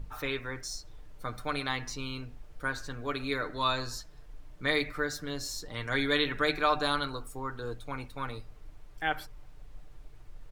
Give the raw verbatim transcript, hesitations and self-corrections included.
favorites from twenty nineteen. Preston, what a year it was. Merry Christmas, and are you ready to break it all down and look forward to twenty twenty? Absolutely.